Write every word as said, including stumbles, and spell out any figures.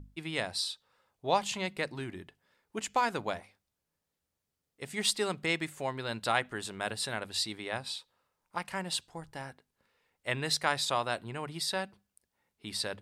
T V S, watching it get looted, which, by the way, if you're stealing baby formula and diapers and medicine out of a C V S, I kind of support that. And this guy saw that, and you know what he said? He said,